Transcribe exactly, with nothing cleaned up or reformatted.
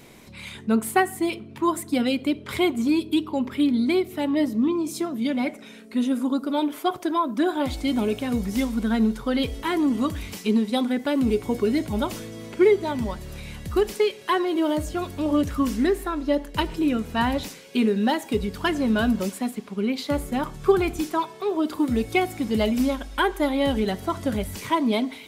Donc ça, c'est pour ce qui avait été prédit, y compris les fameuses munitions violettes que je vous recommande fortement de racheter dans le cas où Xur voudrait nous troller à nouveau et ne viendrait pas nous les proposer pendant plus d'un mois. Côté amélioration, on retrouve le symbiote à cliophage et le masque du troisième homme, donc ça c'est pour les chasseurs. Pour les titans, on retrouve le casque de la lumière intérieure et la forteresse crânienne,